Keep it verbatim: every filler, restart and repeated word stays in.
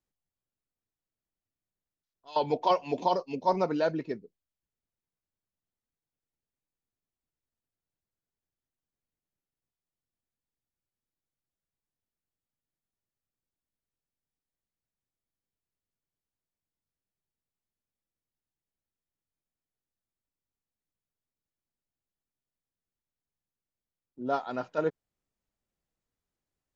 اه، مقار... مقار... مقارنه باللي قبل كده. لا، انا اختلف.